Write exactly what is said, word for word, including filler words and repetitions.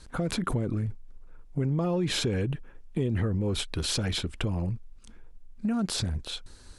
Consequently, when Molly said, in her most decisive tone, "Nonsense,"